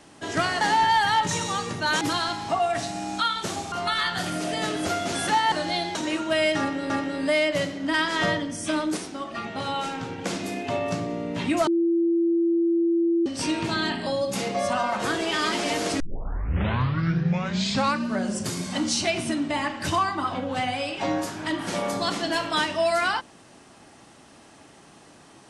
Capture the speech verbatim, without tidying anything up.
Drive, you won't find my Porsche on my suits, settling me waiting late at night in some smoky bar. You are to my old guitar, honey, I am to my chakras and chasing bad karma away and fluffing up my aura.